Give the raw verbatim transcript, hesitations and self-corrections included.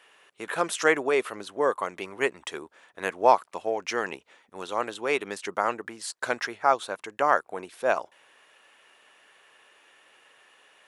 He had come straight away from his work on being written to, and had walked the whole journey, and was on his way to Mister Bounderby's country house after dark when he fell.